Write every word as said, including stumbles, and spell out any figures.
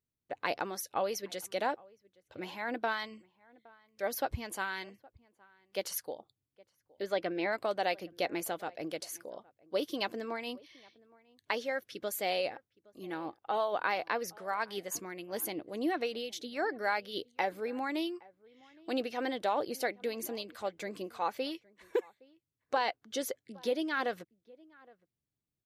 But I almost always would just get up, put my hair in a bun, throw sweatpants on, get to school. It was like a miracle that I could get myself up and get to school. Waking up in the morning, I hear people say, you know, oh, I, I was groggy this morning. Listen, when you have A D H D, you're groggy every morning. When you become an adult, you start doing something called drinking coffee. But just getting out of